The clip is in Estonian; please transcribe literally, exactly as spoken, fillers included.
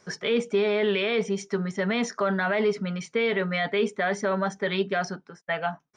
Eesti E L-i eesistumise meeskonna, Välisministeeriumi ja teiste asjaomaste riigiasutustega.